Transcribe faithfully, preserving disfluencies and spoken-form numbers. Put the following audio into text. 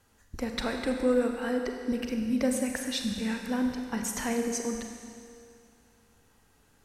Der Teutoburger Wald liegt im niedersächsischen Bergland als Teil des Unter